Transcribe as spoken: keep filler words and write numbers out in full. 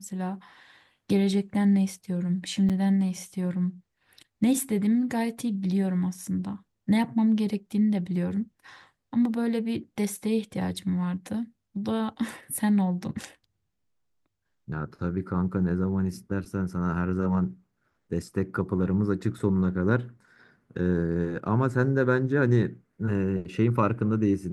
Mesela gelecekten ne istiyorum, şimdiden ne istiyorum. Ne istediğimi gayet iyi biliyorum aslında. Ne yapmam gerektiğini de biliyorum. Ama böyle bir desteğe ihtiyacım vardı. Bu da sen oldun. Ya tabii kanka, ne zaman istersen sana her zaman destek kapılarımız açık sonuna kadar. Ee, ama sen de bence hani e, şeyin farkında değilsin.